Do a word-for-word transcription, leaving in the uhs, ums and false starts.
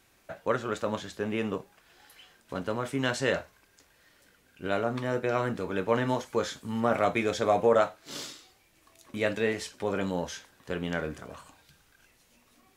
Por eso lo estamos extendiendo. Cuanto más fina sea la lámina de pegamento que le ponemos, pues más rápido se evapora y antes podremos terminar el trabajo.